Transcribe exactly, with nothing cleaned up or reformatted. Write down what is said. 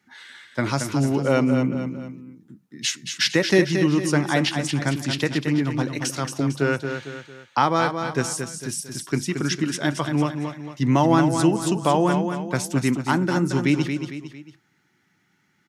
Dann hast Dann du ähm, ähm, Städte, die du sozusagen einschließen kannst. Die Städte bringen dir nochmal extra Punkte. Aber das, das, das, das Prinzip von dem Spiel ist einfach nur, die Mauern so zu bauen, dass du dem anderen so wenig